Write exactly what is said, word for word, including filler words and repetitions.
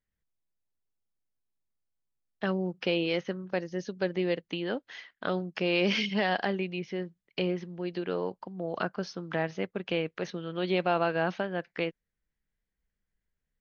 Ah, ok, ese me parece súper divertido, aunque a- al inicio es, es muy duro como acostumbrarse porque pues uno no llevaba gafas, a que